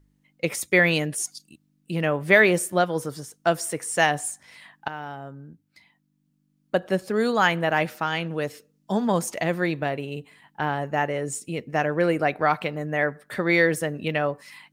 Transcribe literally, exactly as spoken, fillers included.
experienced, you know, various levels of, of success. Um, but the through line that I find with almost everybody uh, that is, that are really like rocking in their careers and, you know,